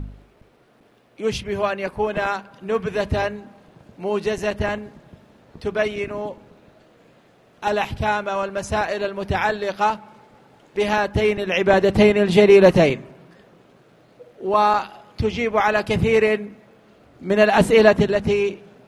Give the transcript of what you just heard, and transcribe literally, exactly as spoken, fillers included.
يشبه أن يكون نبذة موجزة تبين الأحكام والمسائل المتعلقة بهاتين العبادتين الجليلتين، وتجيب على كثير من الأسئلة التي